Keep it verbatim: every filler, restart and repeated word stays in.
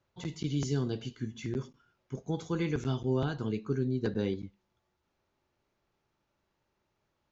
Utilisé en apiculture pour contrôler le varroa dans les colonies d'abeilles.